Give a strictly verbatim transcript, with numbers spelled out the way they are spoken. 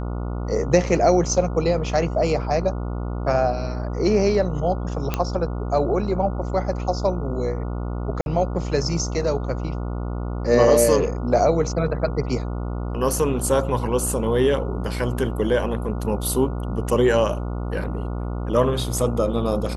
داخل اول سنه كليه مش عارف اي حاجه. فايه هي المواقف اللي حصلت، او قول لي موقف واحد حصل و... وكان موقف لذيذ كده وخفيف انا اصلا آه لاول سنه دخلت فيها. انا اصلا من ساعه ما خلصت ثانويه ودخلت الكليه انا كنت مبسوط بطريقه، يعني لو انا مش مصدق ان انا دخلت